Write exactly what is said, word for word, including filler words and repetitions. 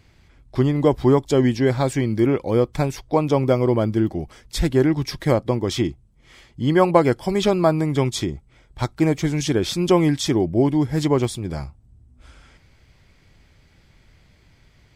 군인과 부역자 위주의 하수인들을 어엿한 수권정당으로 만들고 체계를 구축해왔던 것이 이명박의 커미션 만능 정치, 박근혜 최순실의 신정일치로 모두 헤집어졌습니다.